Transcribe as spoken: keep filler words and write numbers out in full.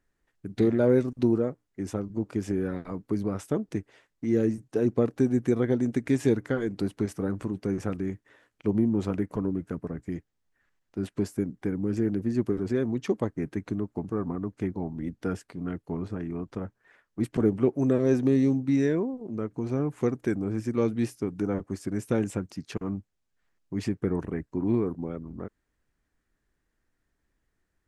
Entonces la verdura es algo que se da pues bastante. Y hay, hay partes de tierra caliente que es cerca, entonces pues traen fruta y sale lo mismo, sale económica para que. Entonces pues ten- tenemos ese beneficio, pero sí hay mucho paquete que uno compra, hermano, que gomitas, que una cosa y otra. Uy, por ejemplo, una vez me vi un video, una cosa fuerte, no sé si lo has visto, de la cuestión esta del salchichón. Uy, sí, pero re crudo, hermano. una-